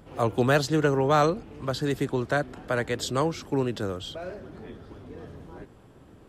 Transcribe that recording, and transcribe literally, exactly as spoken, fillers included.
El comerç lliure global va ser dificultat per aquests nous colonitzadors.